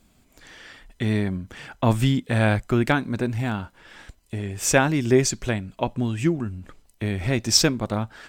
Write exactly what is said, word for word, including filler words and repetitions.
Øhm, og vi er gået i gang med den her øh, særlige læseplan op mod julen. Øh, her i december, der